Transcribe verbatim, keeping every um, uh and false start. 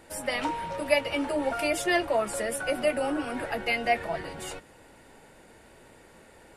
them to get into vocational courses if they don't want to attend their college.